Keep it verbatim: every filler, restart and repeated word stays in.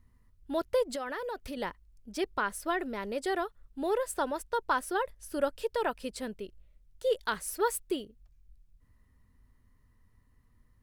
ମୋତେ ଜଣା ନଥିଲା ଯେ ପାସୱାର୍ଡ ମ୍ୟାନେଜର ମୋର ସମସ୍ତ ପାସୱାର୍ଡ ସୁରକ୍ଷିତ ରଖିଛନ୍ତି। କି ଆଶ୍ୱସ୍ତି!